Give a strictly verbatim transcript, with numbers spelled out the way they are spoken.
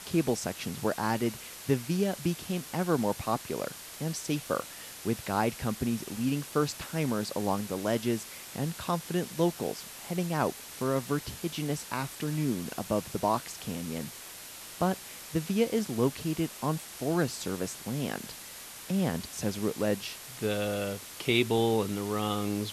cable sections were added, the Via became ever more popular and safer, with guide companies leading first-timers along the ledges and confident locals heading out for a vertiginous afternoon above the Box Canyon. But the Via is located on Forest Service land, and, says Rutledge, the cable and the rungs